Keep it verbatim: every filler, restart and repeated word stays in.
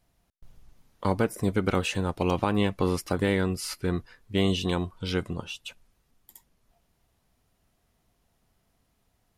Obecnie wybrał się na polowanie, pozostawiając swym więźniom żywność.